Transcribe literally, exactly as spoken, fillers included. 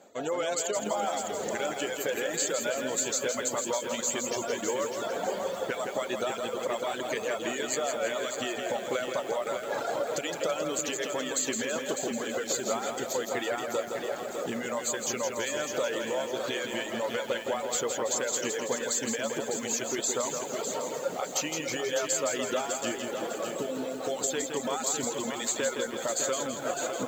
A UniOeste é uma grande referência, né, no sistema estadual de ensino superior, pela qualidade do trabalho que realiza, ela que completa agora trinta anos de reconhecimento como universidade, foi criada em mil novecentos e noventa e logo teve em noventa e quatro seu processo de reconhecimento como instituição, atinge essa idade com o conceito máximo do Ministério da Educação,